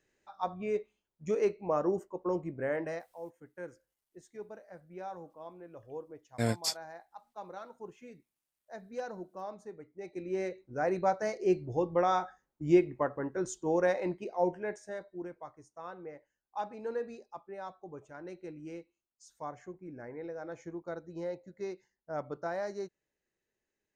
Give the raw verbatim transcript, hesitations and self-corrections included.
अब ये जो एक मारूफ कपड़ों की ब्रांड है आउटफिटर्स, इसके ऊपर एफबीआर हुकाम ने लाहौर में छापा evet. मारा है। अब कामरान खुर्शीद एफबीआर हुकाम से बचने के लिए, जाहिर बात है एक बहुत बड़ा ये डिपार्टमेंटल स्टोर है, इनकी आउटलेट्स हैं पूरे पाकिस्तान में। अब इन्होंने भी अपने आप को बचाने के लिए सिफारिशों की लाइनें लगाना शुरू कर दी हैं, क्योंकि बताया ये